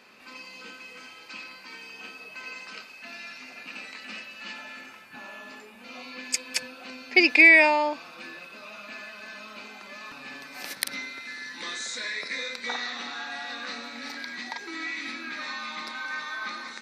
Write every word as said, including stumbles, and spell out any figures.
Pretty girl.